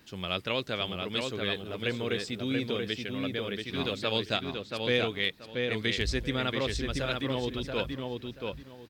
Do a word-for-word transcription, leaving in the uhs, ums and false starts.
Insomma, l'altra volta avevamo Insomma, promesso volta che avevamo l'avremmo restituito, l'avremmo invece non l'abbiamo restituito. No, stavolta, stavolta spero che spero invece settimana invece prossima settimana sarà di nuovo tutto. Di nuovo tutto